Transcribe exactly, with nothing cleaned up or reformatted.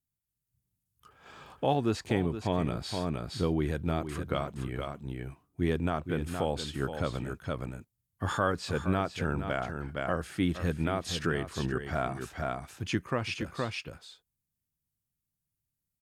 All this came All this upon came us, upon us, though we had not, we forgotten, had not you. forgotten you. We had not we been had false to your covenant. Your covenant. Our hearts had, Our hearts not, turned, had not back. turned back. Our feet Our had feet not strayed, had not from, strayed your path. from your path. But you crushed, but you us. crushed us.